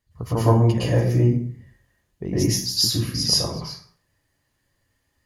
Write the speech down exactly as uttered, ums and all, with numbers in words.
performing Kafi-based Sufi songs.